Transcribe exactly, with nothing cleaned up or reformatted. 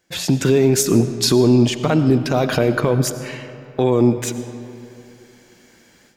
trinkst und so einen spannenden Tag reinkommst und